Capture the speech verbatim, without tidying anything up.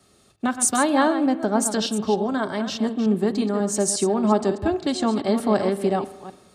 Nach zwei Jahren mit drastischen Corona-Einschnitten wird die neue Session heute pünktlich um elf Uhr elf wieder